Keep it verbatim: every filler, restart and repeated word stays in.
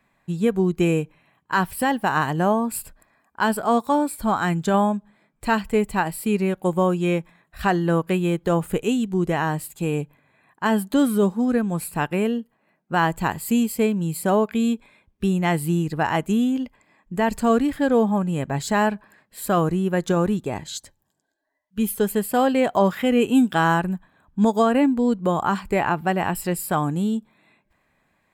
یه بوده افضل و اعلاست، از آغاز تا انجام تحت تأثیر قوای خلاقه دافعه‌ای بوده است که از دو ظهور مستقل و تأسیس میثاقی بی‌نظیر و عدیل در تاریخ روحانی بشر ساری و جاری گشت. بیست و سه سال آخر این قرن مقارن بود با عهد اول عصر ثانی